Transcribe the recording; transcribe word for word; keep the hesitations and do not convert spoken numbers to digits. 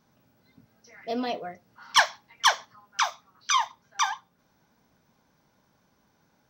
It might work.